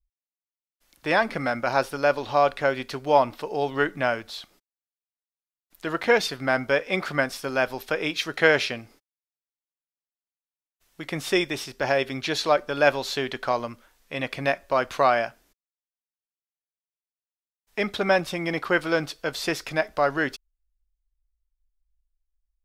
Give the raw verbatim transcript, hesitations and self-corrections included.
The anchor member has the level hard-coded to one for all root nodes. The recursive member increments the level for each recursion. We can see this is behaving just like the level pseudocolumn in a connect by prior. Implementing an equivalent of sysconnect by root